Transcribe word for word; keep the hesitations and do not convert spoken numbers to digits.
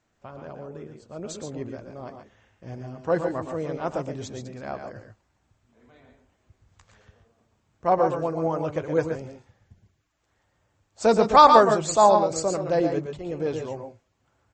find out where it is. I'm just going to give you that tonight. And uh, pray for my friend. I think he just needs to get out there. Proverbs one one, look at it with me. It says, the Proverbs of Solomon, son of David, king of Israel.